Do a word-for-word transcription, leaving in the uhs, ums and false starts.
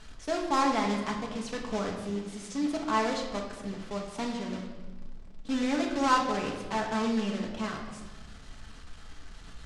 So far then as Ethicus records the existence of Irish books in the fourth century, he merely corroborates our own native accounts.